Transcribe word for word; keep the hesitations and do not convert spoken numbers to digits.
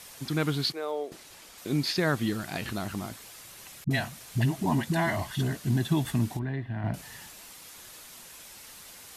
En toen hebben ze snel een Servier-eigenaar gemaakt. Ja, en hoe kwam ik daarachter? Met hulp van een collega